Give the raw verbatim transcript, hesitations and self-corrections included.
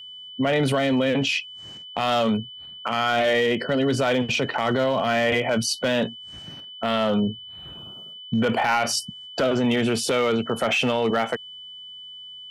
my name is Ryan Lynch. Um, I currently reside in Chicago. I have spent um, the past dozen years or so as a professional graphic